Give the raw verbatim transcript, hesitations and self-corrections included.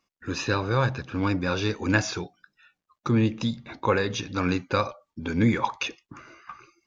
Le serveur est actuellement hébergé au Nassau Community College dans l'État de New York.